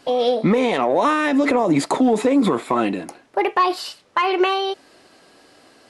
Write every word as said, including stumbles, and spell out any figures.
Man alive, look at all these cool things we're finding. What about Spider-Man?